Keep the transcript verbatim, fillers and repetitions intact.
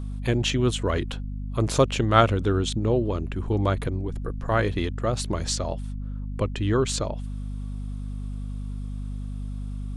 And she was right. On such a matter there is no one to whom I can with propriety address myself, but to yourself.